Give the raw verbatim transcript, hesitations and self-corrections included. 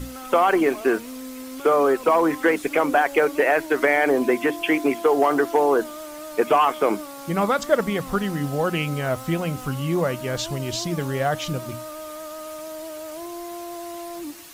audiences. So it's always great to come back out to Estevan, and they just treat me so wonderful. It's it's awesome. You know, that's got to be a pretty rewarding uh, feeling for you, I guess, when you see the reaction of the